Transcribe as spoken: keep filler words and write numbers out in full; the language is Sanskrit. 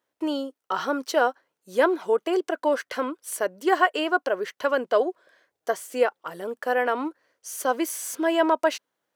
पत्नी अहं च यं होटेल्प्रकोष्ठं सद्यः एव प्रविष्टवन्तौ तस्य अलङ्करणं सविस्मयम् अपश्यम्।